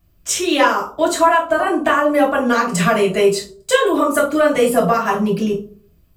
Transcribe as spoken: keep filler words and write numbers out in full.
छिया ओ छौड़ा तुरंत ताल में अपन नाक झाड़ैत अछि। चलू हम सब तुरंत एहि सँ बाहर निकली।